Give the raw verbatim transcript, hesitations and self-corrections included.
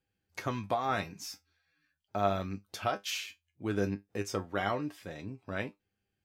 combines um, touch with an, it's a round thing, right?